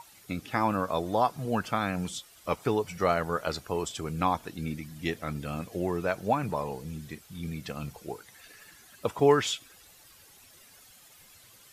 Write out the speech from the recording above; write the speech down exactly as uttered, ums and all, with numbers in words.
encounter a lot more times a Phillips driver as opposed to a knot that you need to get undone, or that wine bottle you need to, you need to uncork. Of course,